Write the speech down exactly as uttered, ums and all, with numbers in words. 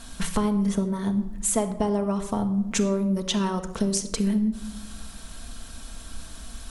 "A fine little man," said Bellerophon, drawing the child closer to him.